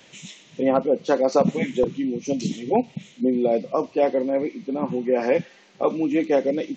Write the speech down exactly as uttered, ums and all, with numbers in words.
तो यहाँ पे अच्छा खासा आपको एक जर्की मोशन देखने को मिल रहा है। तो अब क्या करना है भाई, इतना हो गया है, अब मुझे क्या करना है,